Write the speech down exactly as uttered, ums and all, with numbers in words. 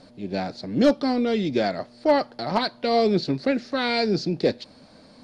You got some milk on there, you got a fork, a hot dog, and some french fries, and some ketchup.